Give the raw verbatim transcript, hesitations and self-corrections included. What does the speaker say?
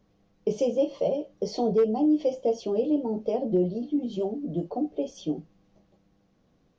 Ces effets sont des manifestations élémentaires de l'illusion de complétion.